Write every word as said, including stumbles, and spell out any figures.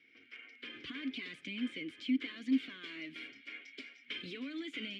Podcasting since two thousand five. You're listening